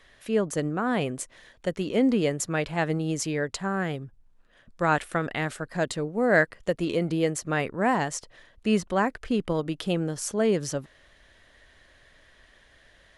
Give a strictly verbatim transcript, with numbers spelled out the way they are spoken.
fields and mines that the Indians might have an easier time. Brought from Africa to work that the Indians might rest, these black people became the slaves of